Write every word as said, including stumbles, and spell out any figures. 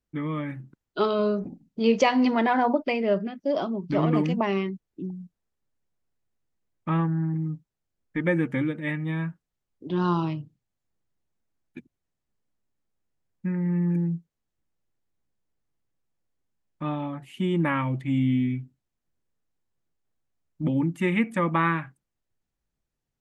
đúng rồi. ờ, Nhiều chân nhưng mà nó đâu bước đi được, nó cứ ở một chỗ Đúng là cái đúng. bàn. Ừ. um, Thế bây giờ tới lượt em nha. Rồi. Ừm, ờ, Khi nào thì bốn chia hết cho ba?